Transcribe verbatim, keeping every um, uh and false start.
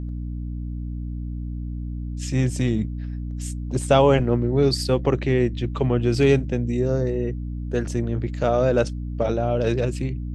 Sí, sí, es- está bueno, a mí me gustó porque yo, como yo soy entendido de, del significado de las palabras y así.